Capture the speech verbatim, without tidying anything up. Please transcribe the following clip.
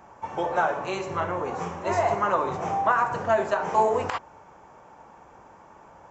But no, here's Manoy's. Listen yeah. to Manoy's. Might have to close that door.